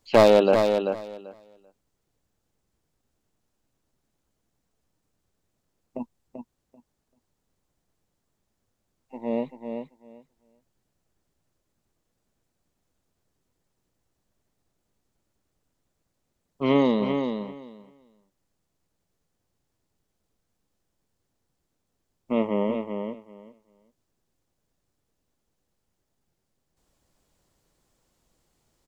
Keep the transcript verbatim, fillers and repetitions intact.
Hikayeler. Hikayeler. Hı hı. Hı hı. Hmm. Hmm. Hı hı. Hı hı.